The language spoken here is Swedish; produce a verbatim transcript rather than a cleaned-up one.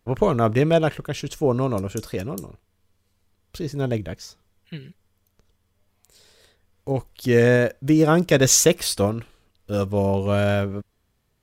Vad på den? Det är mellan klockan tjugotvå och tjugotre. Precis innan läggdags. Mm. Och eh, vi rankade sexton över eh,